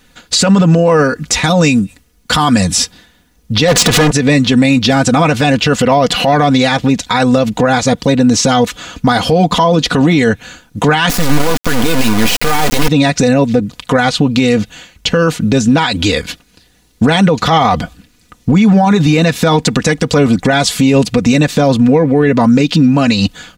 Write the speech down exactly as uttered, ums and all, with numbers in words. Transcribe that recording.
some of the more telling comments. Jets defensive end Jermaine Johnson. I'm not a fan of turf at all. It's hard on the athletes. I love grass. I played in the South my whole college career. Grass is more forgiving. Your strides, anything accidental, the grass will give. Turf does not give. Randall Cobb. We wanted the N F L to protect the players with grass fields, but the N F L is more worried about making money